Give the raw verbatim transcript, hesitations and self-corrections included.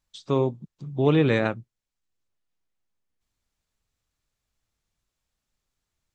तो बोल ही ले यार।